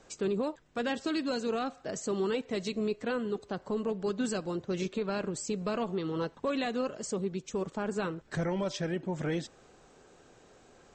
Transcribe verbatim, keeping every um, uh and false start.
پاکستانی‌ها و در سال دو هزار و هفت سامانه تاجیک میکران نقطه کام را با دو زبان تاجیکی و روسی به راه می‌ماند. اویلادور صاحب چهار فرزند. کرامت شریپوف رئیس